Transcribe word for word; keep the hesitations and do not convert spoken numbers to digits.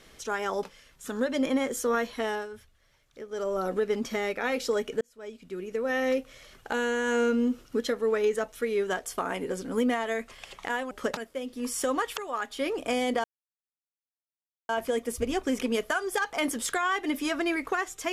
styled some ribbon in it, so I have a little uh, ribbon tag. I actually like it this way. You could do it either way. Um, whichever way is up for you, that's fine. It doesn't really matter. And I want to put thank you so much for watching, and uh, if you like this video, please give me a thumbs up and subscribe, and if you have any requests, take